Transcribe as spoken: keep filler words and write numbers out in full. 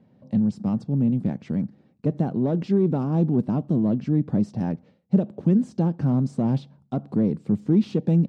and responsible manufacturing. Get that luxury vibe without the luxury price tag. Hit up quince.com slash upgrade for free shipping